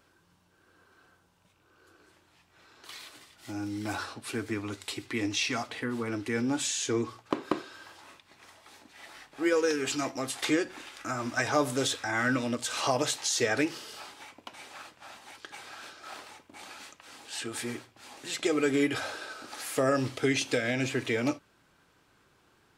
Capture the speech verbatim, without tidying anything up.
and uh, hopefully I'll be able to keep you in shot here while I'm doing this. So really there's not much to it. um, I have this iron on its hottest setting, so if you just give it a good firm push down as you're doing it.